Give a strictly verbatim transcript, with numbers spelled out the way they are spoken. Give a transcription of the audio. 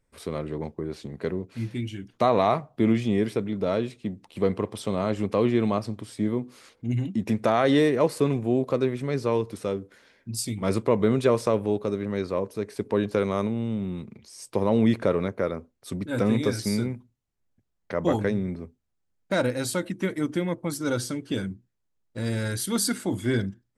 funcionário de alguma coisa assim. Eu quero Entendi. estar lá pelo dinheiro, estabilidade que, que vai me proporcionar, juntar o dinheiro o máximo possível Uhum. e tentar ir alçando um voo cada vez mais alto, sabe? Sim. Mas o problema de alçar voo cada vez mais alto é que você pode entrar lá num... se tornar um Ícaro, né, cara? Subir É, tem tanto essa. assim, acabar Pô, caindo. cara, é só que te- eu tenho uma consideração que é, é, se você for ver.